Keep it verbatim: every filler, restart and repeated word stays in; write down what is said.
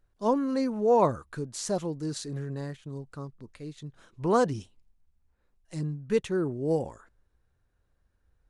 Only war could settle this international complication, bloody and bitter war.